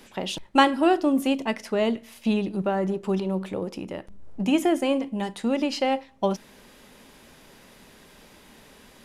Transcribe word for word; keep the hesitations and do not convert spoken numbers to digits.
sprechen. Man hört und sieht aktuell viel über die Polynukleotide. Diese sind natürliche aus